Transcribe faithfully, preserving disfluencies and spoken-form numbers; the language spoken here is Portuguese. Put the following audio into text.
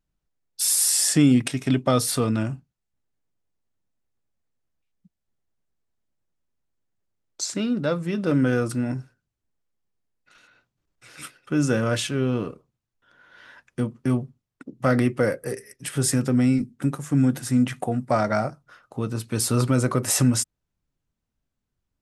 Sim, o que que ele passou, né? Sim, da vida mesmo. Pois é, eu acho. Eu, eu parei pra. é, Tipo assim, eu também nunca fui muito assim de comparar com outras pessoas, mas aconteceu uma